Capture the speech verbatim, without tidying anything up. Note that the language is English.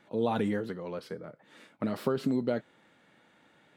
a lot of years ago, let's say that. When I first moved back,